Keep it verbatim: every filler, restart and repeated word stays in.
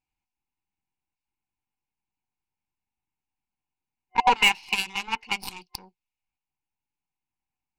Oh, minha filha, não acredito.